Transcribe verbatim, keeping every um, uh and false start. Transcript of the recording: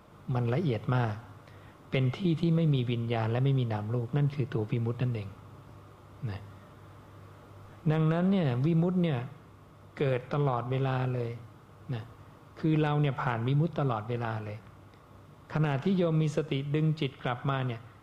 มันละเอียดมากเป็นที่ที่ไม่มีวิญญาณและไม่มีนามรูปนั่นคือตัววิมุตตินั่นเองนะดังนั้นเนี่ยวิมุตติเนี่ยเกิดตลอดเวลาเลยนะคือเราเนี่ยผ่านวิมุตติตลอดเวลาเลยขณะที่โยมมีสติดึงจิตกลับมาเนี่ย